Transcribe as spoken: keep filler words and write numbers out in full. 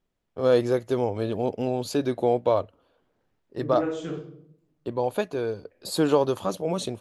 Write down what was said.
Ouais, exactement, mais on, on sait de quoi on parle. Et bah, Bien sûr. et bah en fait, euh, ce genre de phrase, pour moi, c'est une